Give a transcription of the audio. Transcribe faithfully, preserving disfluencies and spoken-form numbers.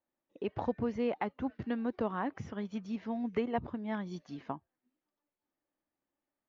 est proposé à tout pneumothorax récidivant dès la première récidive.